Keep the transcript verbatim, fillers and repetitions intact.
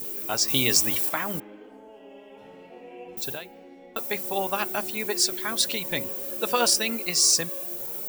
as he is the founder today. But before that, a few bits of housekeeping. The first thing is simply